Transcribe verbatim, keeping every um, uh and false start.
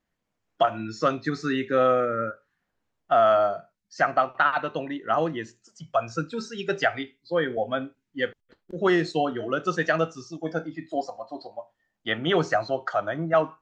本身就是一个呃相当大的动力，然后也自己本身就是一个奖励，所以我们也不会说有了这些这样的知识会特地去做什么做什么，也没有想说可能要